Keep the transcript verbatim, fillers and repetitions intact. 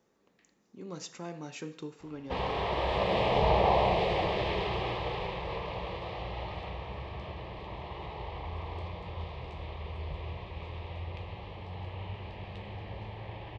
You must try Mushroom Tofu when you are here.